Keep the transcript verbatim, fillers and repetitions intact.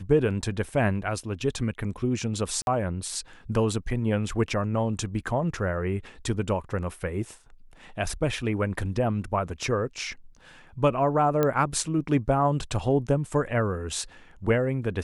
forbidden to defend as legitimate conclusions of science those opinions which are known to be contrary to the doctrine of faith, especially when condemned by the Church, but are rather absolutely bound to hold them for errors, wearing the